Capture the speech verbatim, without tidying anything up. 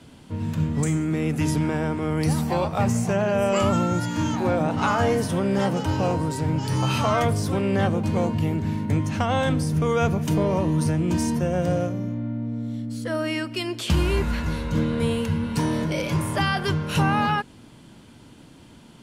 We made these memories for ourselves, where our eyes were never closing, our hearts were never broken, and time's forever frozen still. So you can keep me inside the park.